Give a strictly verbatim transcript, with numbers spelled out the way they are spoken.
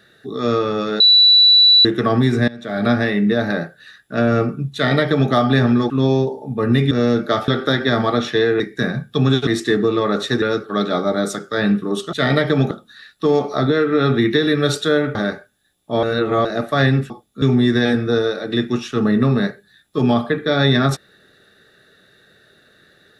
Economies हैं, China है, India है। चाइना के मुकाबले हम लोग लो बढ़ने की काफी लगता है कि हमारा शेयर दिखते हैं, तो मुझे स्टेबल और अच्छे थोड़ा ज्यादा रह सकता है इनफ्लोज का चाइना के मुकाबले। तो अगर रिटेल इन्वेस्टर है और एफ आई इनफ्लो की उम्मीद है इन अगले कुछ महीनों में, तो मार्केट का यहाँ